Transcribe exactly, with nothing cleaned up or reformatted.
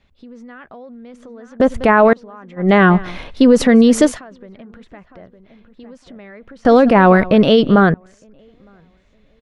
He was not old Miss Elizabeth Gower's lodger now. He was her niece's husband in perspective. He was to marry Priscilla Gower in eight months.